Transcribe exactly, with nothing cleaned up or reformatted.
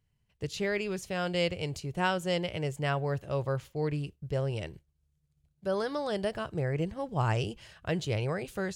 The charity was founded in two thousand and is now worth over forty billion dollars. Bill and Melinda got married in Hawaii on January first,